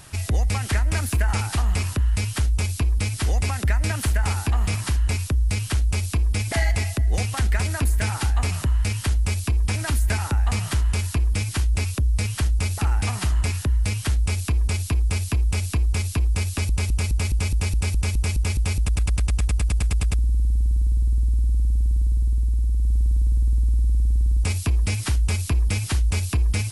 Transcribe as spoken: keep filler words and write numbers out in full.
Oppan Gangnam Style. Oppan Gangnam Style. Oppan Gangnam Style. Gangnam Style.